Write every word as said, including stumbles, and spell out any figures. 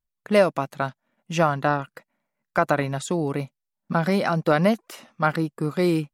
Kleopatra, Jeanne d'Arc, Katariina Suuri, Marie Antoinette, Marie Curie,